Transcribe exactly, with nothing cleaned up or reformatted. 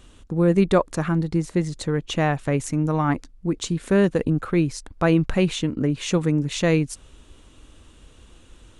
The worthy doctor handed his visitor a chair facing the light, which he further increased by impatiently shoving the shades.